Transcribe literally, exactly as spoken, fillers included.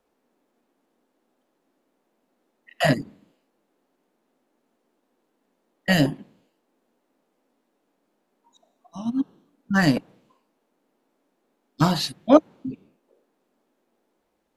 ええ、ええ。ああ、はい。あ、すごい。